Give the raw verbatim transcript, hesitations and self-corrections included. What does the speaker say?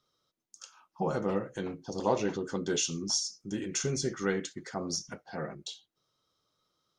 However, in pathological conditions, the intrinsic rate becomes apparent.